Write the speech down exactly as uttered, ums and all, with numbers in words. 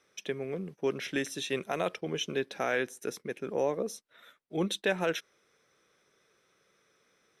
Bestimmungen wurden schließlich in anatomischen Details des Mittelohres und der Halsschlagader